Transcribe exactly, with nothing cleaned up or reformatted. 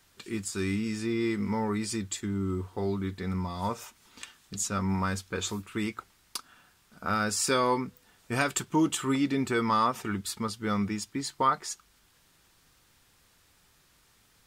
it's easy, more easy to hold it in the mouth. It's uh, my special trick. Uh, so you have to put reed into your mouth. The lips must be on this beeswax.